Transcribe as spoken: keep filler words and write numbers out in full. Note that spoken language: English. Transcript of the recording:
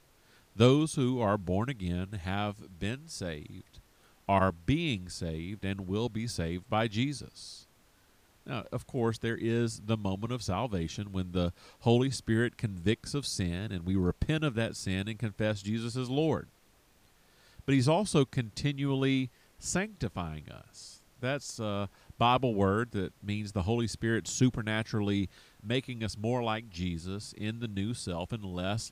Those who are born again have been saved, are being saved, and will be saved by Jesus. Now, of course, there is the moment of salvation when the Holy Spirit convicts of sin and we repent of that sin and confess Jesus as Lord. But he's also continually sanctifying us. That's a Bible word that means the Holy Spirit supernaturally making us more like Jesus in the new self and less